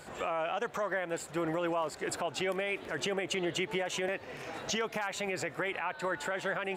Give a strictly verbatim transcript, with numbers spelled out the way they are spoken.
Uh, other program that's doing really well is it's called GeoMate, or GeoMate Junior G P S unit. Geocaching is a great outdoor treasure hunting